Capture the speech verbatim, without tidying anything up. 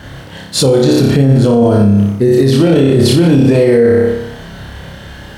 So it just depends on, it's really, it's really there